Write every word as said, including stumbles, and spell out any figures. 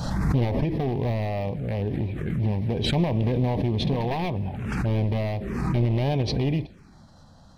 you know, people, uh, uh, you know, some of them didn't know if he was still alive or not. And, uh, and the man is eighty.